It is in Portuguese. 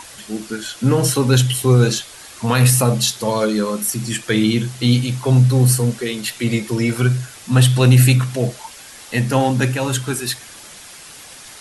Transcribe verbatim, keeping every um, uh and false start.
absolutas. Não sou das pessoas que mais sabe de história ou de sítios para ir, e, e como tu, sou um bocadinho de espírito livre, mas planifico pouco. Então, daquelas coisas que